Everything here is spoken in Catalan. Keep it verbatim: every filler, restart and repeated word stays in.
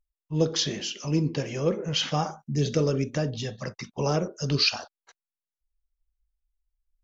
L'accés a l'interior es fa des de l'habitatge particular adossat.